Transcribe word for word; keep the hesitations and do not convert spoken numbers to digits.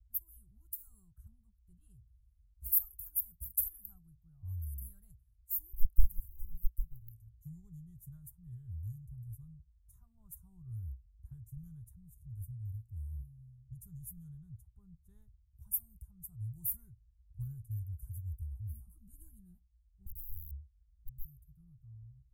소위 우주 강국들이 화성 탐사에 박차를 가하고 있고요. 네. 그 대열에 중국까지 항해를 했다고 합니다. 중국은 이미 지난 삼 일 무인 탐사선 창어 사 호를 달 뒷면에 착륙시키는 데 성공을 했고요. 음. 이천이십 년에는 첫 번째 화성 탐사 로봇을 보낼 계획을 가지고 있다고 합니다. 그럼 내년이네? 오, 와, 대단하다.